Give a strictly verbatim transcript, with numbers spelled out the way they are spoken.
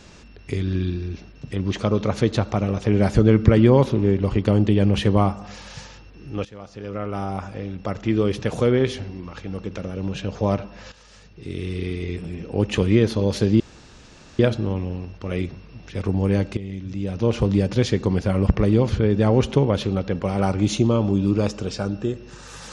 el, el buscar otras fechas para la celebración del playoff. Eh, lógicamente ya no se va no se va a celebrar la, el partido este jueves. Imagino que tardaremos en jugar eh, ocho, diez o doce días. No, no, por ahí se rumorea que el día dos o el día tres se comenzarán los playoffs eh, de agosto. Va a ser una temporada larguísima, muy dura, estresante.